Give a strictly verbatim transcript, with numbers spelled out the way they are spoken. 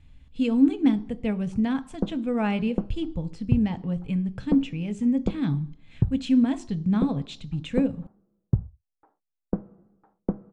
He only meant that there was not such a variety of people to be met with in the country as in the town, which you must acknowledge to be true.